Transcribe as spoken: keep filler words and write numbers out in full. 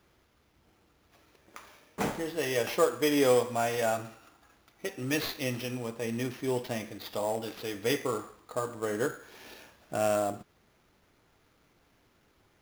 Here's a, a short video of my um, hit and miss engine with a new fuel tank installed. It's a vapor carburetor. Uh,